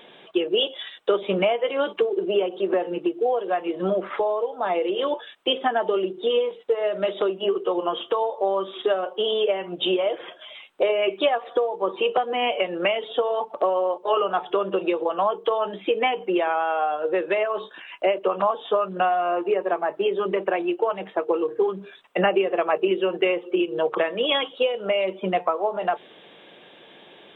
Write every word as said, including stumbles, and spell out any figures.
το συνέδριο του διακυβερνητικού οργανισμού Φόρουμ Αερίου της Ανατολικής Μεσογείου, το γνωστό ως ι εμ τζι εφ, και αυτό, όπως είπαμε, εν μέσω όλων αυτών των γεγονότων, συνέπεια βεβαίως των όσων διαδραματίζονται, τραγικών εξακολουθούν να διαδραματίζονται στην Ουκρανία και με συνεπαγόμενα